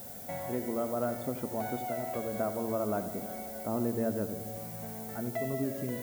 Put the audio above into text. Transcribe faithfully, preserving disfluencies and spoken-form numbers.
Regular ভাড়া ছশো পঞ্চাশ টাকা, তবে ডাবল ভাড়া লাগবে, তাহলে দেওয়া যাবে। আমি কোনো কিছু